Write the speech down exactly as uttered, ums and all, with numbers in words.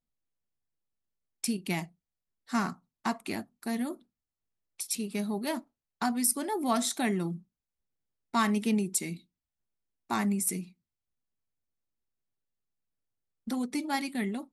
ठीक है। हाँ, अब क्या करो? ठीक है, हो गया। अब इसको ना वॉश कर लो पानी के नीचे, पानी से। दो तीन बारी कर लो।